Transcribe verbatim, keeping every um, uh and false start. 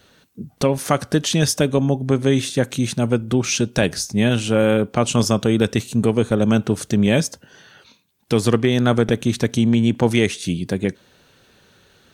to faktycznie z tego mógłby wyjść jakiś nawet dłuższy tekst, nie? Że patrząc na to, ile tych kingowych elementów w tym jest, to zrobienie nawet jakiejś takiej mini powieści, tak jak